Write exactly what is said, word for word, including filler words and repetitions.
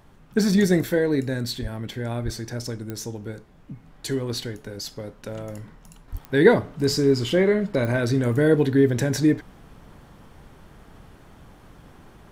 This is using fairly dense geometry. Obviously tessellated this a little bit to illustrate this, but uh, there you go. This is a shader that has, you know, variable degree of intensity.